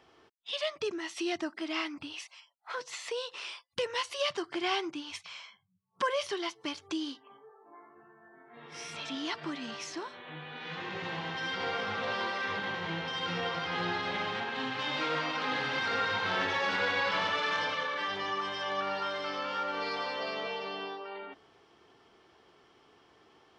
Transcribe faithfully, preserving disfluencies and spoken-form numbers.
Eran demasiado grandes. Oh, sí, demasiado grandes. Por eso las perdí. ¿Sería por eso?